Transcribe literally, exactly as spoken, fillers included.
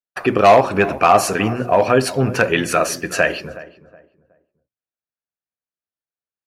Nach Gebrauch wird Bas-Rhin auch als Unterelsass bezeichnet.